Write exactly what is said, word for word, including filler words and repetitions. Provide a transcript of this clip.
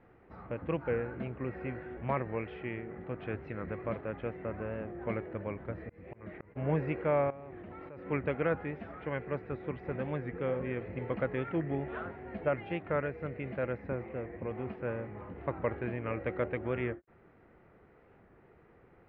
trupe, inclusiv Marvel și tot ce ține de partea aceasta de collectible, ca să spun așa. Muzica se ascultă gratis, cea mai proastă sursă de muzică e, din păcate, YouTube-ul, dar cei care sunt interesați de produse fac parte din altă categorie.